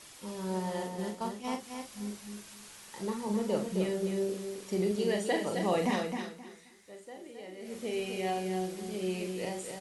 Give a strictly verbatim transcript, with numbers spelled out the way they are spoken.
nó có khác, nó không có được như như thì đương nhiên là sếp vẫn hồi đầu. Sếp bây giờ thì thì